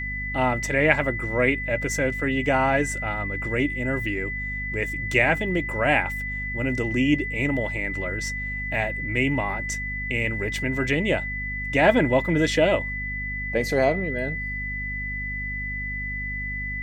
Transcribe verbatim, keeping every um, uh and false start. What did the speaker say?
Um, today I have a great episode for you guys, um, a great interview with Gavin McGrath, one of the lead animal handlers at Maymont in Richmond, Virginia. Gavin, welcome to the show. Thanks for having me, man.